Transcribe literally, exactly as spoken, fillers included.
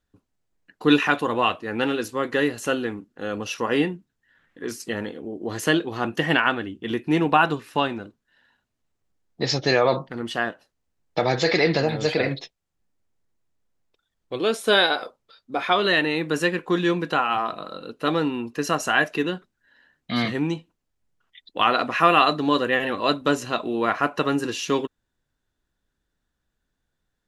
كل الحاجات ورا بعض. يعني انا الاسبوع الجاي هسلم آه، مشروعين، الأس- يعني وهسل وهمتحن عملي الاثنين وبعده الفاينل. يا ساتر يا رب. انا مش عارف. طب هتذاكر امتى؟ ده انا مش هتذاكر عارف امتى؟ والله. لسه بحاول يعني ايه، بذاكر كل يوم بتاع تمن تسع ساعات كده، امم. فاهمني. وعلى بحاول على قد ما اقدر يعني، اوقات بزهق وحتى بنزل الشغل